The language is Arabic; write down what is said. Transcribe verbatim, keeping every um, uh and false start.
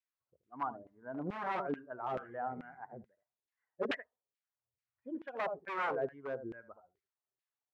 الأمانة يعني، لأنه مو نوع الألعاب اللي أنا أحبها. شنو الشغلات الحلوة العجيبة باللعبة هذه؟